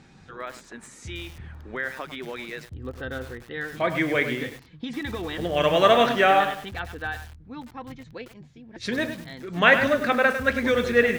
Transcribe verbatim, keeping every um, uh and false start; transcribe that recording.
the rusts and see where Huggy Wuggy is. He looks at us right there. Huggy Wuggy. He's gonna go in. Oğlum arabalara bak ya. I think after that we'll probably just wait and see what. Şimdi Michael'ın kamerasındaki görüntüleri